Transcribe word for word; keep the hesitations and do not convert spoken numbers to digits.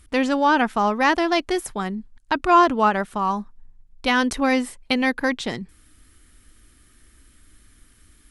there's a waterfall rather like this one, a broad waterfall, down towards Innertkirchen.